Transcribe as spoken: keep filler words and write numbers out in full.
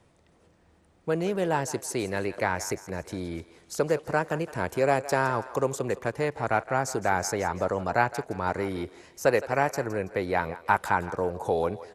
วันนี้เวลา สิบสี่นาฬิกาสิบนาทีสมเด็จพระกนิษฐาธิราชเจ้ากรมสมเด็จพระเทพรัตนราชสุดาสยามบรมราชกุมารีเสด็จพระราชดำเนินไปยังอาคารโรงโขน